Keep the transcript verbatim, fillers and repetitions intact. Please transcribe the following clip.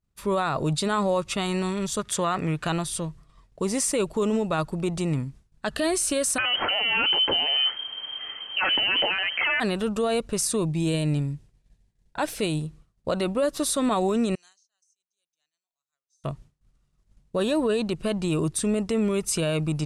pro a ogina ho twen no nso to America no so kozi se ekuo no mu baako bedinim akansie sa ane dodo ye pese obi anim afei wode breto so ma wonyin so woye we depede otumi de mretia bidi